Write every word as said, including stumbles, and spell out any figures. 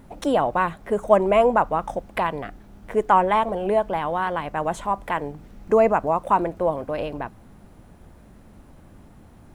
เกี่ยวป่ะคือคนแม่งแบบว่าคบกันอะคือตอนแรกมันเลือกแล้วว่าอะไรแปลว่าชอบกันด้วยแบบว่าความเป็นตัวของตัวเองแบบ